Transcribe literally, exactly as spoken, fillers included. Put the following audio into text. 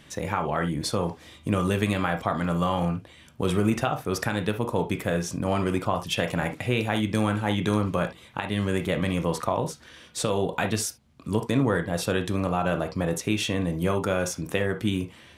say, how are you? So, you know, living in my apartment alone was really tough. It was kind of difficult because no one really called to check and I, hey, how you doing? How you doing? But I didn't really get many of those calls. So I just looked inward. I started doing a lot of like meditation and yoga, some therapy,